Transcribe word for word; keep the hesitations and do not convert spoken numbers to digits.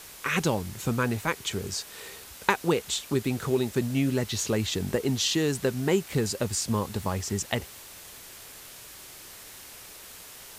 add-on for manufacturers, at which we've been calling for new legislation that ensures the makers of smart devices adhere